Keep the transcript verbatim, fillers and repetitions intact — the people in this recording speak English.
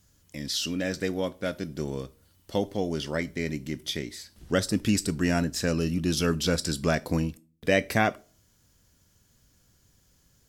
And as soon as they walked out the door, Popo was right there to give chase. Rest in peace to Breonna Taylor. You deserve justice, Black Queen. That cop...